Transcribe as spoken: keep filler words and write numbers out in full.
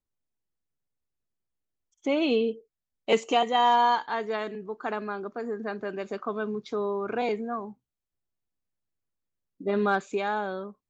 Sí, es que allá, allá en Bucaramanga, pues en Santander se come mucho res, ¿no? Demasiado.